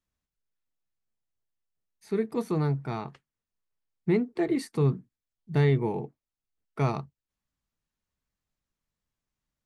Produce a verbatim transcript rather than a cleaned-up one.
それこそなんか、メンタリスト ダイゴ が、